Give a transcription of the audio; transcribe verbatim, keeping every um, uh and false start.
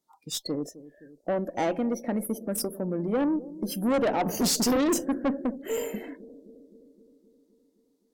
gestellt. Und eigentlich kann ich es nicht mal so formulieren, ich wurde abgestellt.